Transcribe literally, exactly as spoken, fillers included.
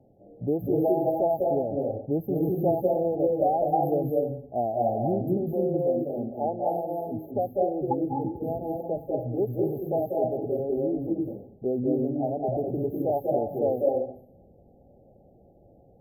This is our software. This is the software that thousands of uh, uh, YouTubers and, and online instructors using piano instructors. This is the software that they're using. They're using our particular software. So